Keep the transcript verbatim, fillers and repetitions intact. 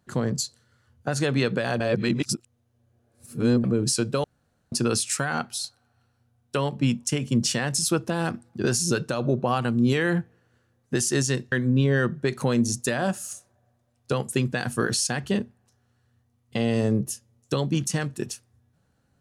coins. That's going to be a bad baby move. So don't into those traps. Don't be taking chances with that. This is a double bottom year. This isn't near Bitcoin's death. Don't think that for a second. And don't be tempted.